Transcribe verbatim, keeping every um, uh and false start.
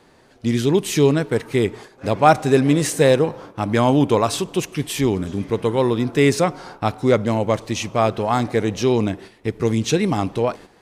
di risoluzione perché da parte del Ministero abbiamo avuto la sottoscrizione di un protocollo d'intesa a cui abbiamo partecipato anche Regione e Provincia di Mantova.